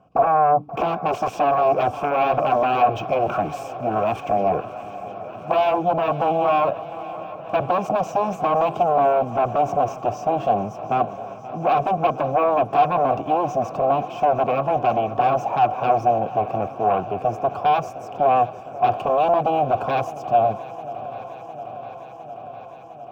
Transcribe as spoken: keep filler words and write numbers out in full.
uh, can't necessarily afford a large increase year after year. Well, you know, the, uh, the businesses, they're making their, their business decisions, but I think what the role of government is, is to make sure that everybody does have housing that they can afford, because the costs to a community, the costs to